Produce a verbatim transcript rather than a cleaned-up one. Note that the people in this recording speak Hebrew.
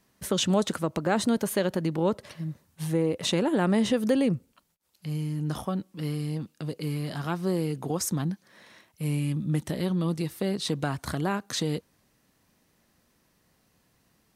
ספר שמות שכבר פגשנו את עשרת הדיברות, כן. ושאלה, למה יש הבדלים? נכון, הרב גרוסמן מתאר מאוד יפה שבהתחלה, כש...